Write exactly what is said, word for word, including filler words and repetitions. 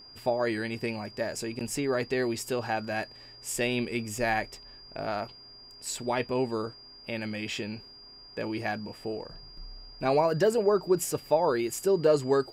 Safari or anything like that. So you can see right there we still have that same exact uh, swipe over animation that we had before. Now while it doesn't work with Safari, it still does work